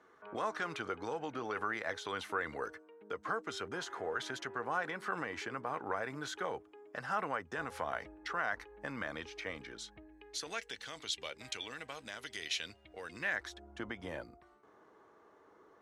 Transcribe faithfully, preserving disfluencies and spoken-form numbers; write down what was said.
Welcome to the Global Delivery Excellence Framework. The purpose of this course is to provide information about writing the scope and how to identify, track, and manage changes. Select the compass button to learn about navigation or next to begin.